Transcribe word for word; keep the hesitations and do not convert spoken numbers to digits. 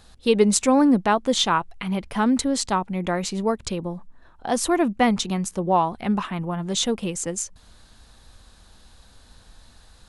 He had been strolling about the shop and had come to a stop near Darcy's work table, a sort of bench against the wall and behind one of the showcases.